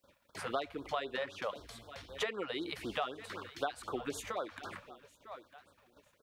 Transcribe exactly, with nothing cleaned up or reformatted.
so they can play their shots. Generally, if you don't, that's called a stroke.